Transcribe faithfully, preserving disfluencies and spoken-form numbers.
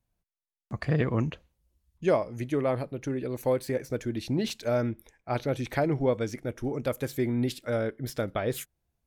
Okay, und? Ja, Videolan hat natürlich, also V L C ist natürlich nicht, ähm, hat natürlich keine Huawei-Signatur und darf deswegen nicht äh, im Standby